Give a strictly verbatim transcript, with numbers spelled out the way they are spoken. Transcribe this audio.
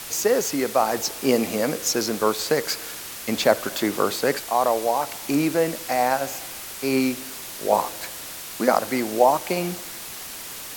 It says he abides in him. It says in verse six, in chapter two, verse six, ought to walk even as he walked. We ought to be walking